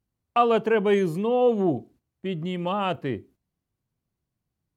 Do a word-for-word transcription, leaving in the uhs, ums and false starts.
Але треба їх знову піднімати.